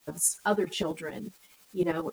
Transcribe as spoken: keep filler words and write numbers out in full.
other children, you know,